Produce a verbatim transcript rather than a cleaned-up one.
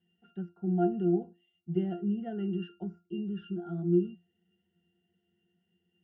auf das Kommando der Niederländisch-Ostindischen Armee